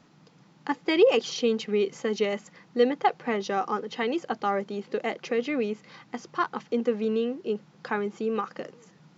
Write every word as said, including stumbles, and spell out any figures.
A steady exchange rate suggests limited pressure on Chinese authorities to add treasuries as part of intervening in currency markets